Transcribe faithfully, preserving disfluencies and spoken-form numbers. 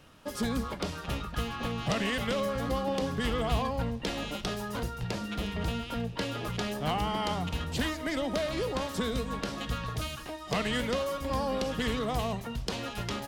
Honey, you know it won't be long. Ah, treat me the way you want to. Honey, you know it won't be long.